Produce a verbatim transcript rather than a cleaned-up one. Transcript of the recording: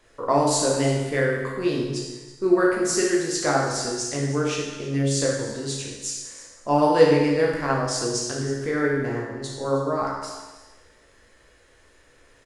were also many fairy queens who were considered as goddesses and worshipped in their several districts, all living in their palaces under fairy mounds or rocks.